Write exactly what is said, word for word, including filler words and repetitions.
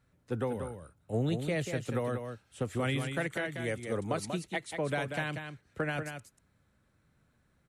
the door. The door. Only, Only cash, cash at the door. door. So if you so want to use a credit card, card, you have to go to muskies expo dot com, print out